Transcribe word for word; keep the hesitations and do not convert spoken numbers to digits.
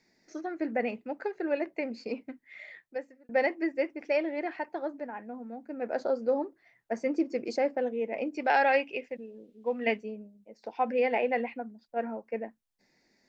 خصوصًا في البنات، ممكن في الولاد تمشي بس في البنات بالذات بتلاقي الغيرة حتى غصبٍ عنهم، ممكن ما يبقاش قصدهم، بس أنتِ بتبقي شايفة الغيرة. أنتِ بقى رأيِك إيه في الجملة دي، إن الصحاب هي العيلة اللي إحنا بنختارها وكده؟